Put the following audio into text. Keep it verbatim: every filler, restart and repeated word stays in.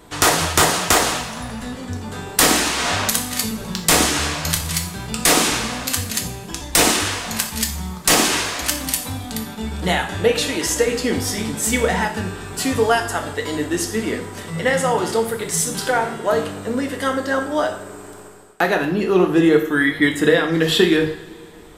Now, make sure you stay tuned so you can see what happened to the laptop at the end of this video. And as always, don't forget to subscribe, like, and leave a comment down below. I got a neat little video for you here today. I'm going to show you